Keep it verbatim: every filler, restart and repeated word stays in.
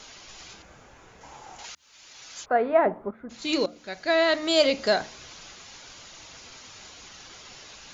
Стоять, пошутила. Какая Америка?